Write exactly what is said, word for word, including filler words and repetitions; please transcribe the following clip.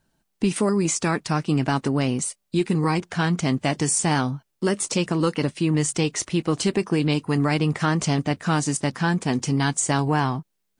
Before we start talking about the ways you can write content that does sell, let's take a look at a few mistakes people typically make when writing content that causes that content to not sell well.